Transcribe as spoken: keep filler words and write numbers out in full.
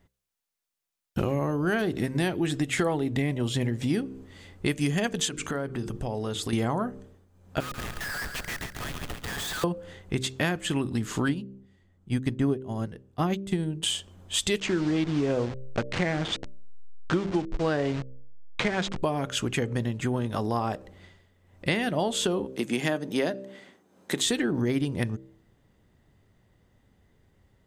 All right, and that was the Charlie Daniels interview. If you haven't subscribed to the Paul Leslie Hour, so it's absolutely free. You can do it on iTunes, Stitcher Radio, Acast, Google Play, Castbox, which I've been enjoying a lot. And also, if you haven't yet, consider rating and